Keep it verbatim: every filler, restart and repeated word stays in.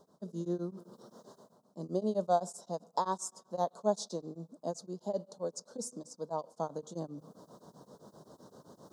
of you and many of us have asked that question as we head towards Christmas without Father Jim.